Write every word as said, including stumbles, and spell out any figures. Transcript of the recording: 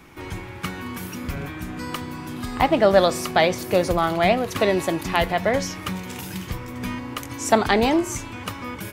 I think a little spice goes a long way. Let's put in some Thai peppers, some onions,